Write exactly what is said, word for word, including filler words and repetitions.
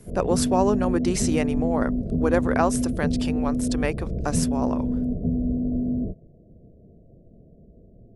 that we'll swallow no Medici anymore, whatever else the French king wants to make us swallow.